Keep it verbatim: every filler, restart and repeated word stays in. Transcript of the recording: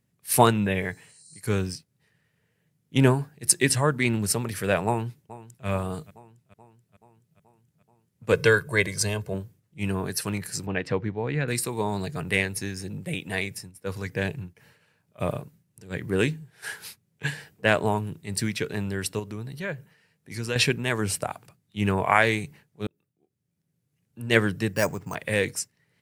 fun there because, you know, it's it's hard being with somebody for that long. Uh, but they're a great example. You know, it's funny because when I tell people, oh, yeah, they still go on like on dances and date nights and stuff like that. And uh, they're like, really? That long into each other and they're still doing it? Yeah, because that should never stop. You know, I never did that with my ex.